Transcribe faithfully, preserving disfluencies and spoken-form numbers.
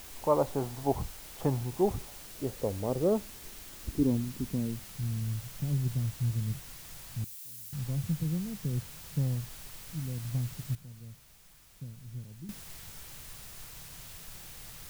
składa się z dwóch czynników. Jest to marża, którą tutaj każdy bank może mieć własne poziomy, to jest to, ile bank tak naprawdę chce zarobić.